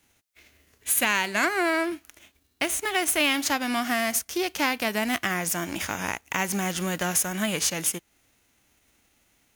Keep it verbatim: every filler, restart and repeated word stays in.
سلام. اسم قصه امشب ما هست کی یک کرگدن ارزان می‌خواهد از مجموعه داستان‌های شلسی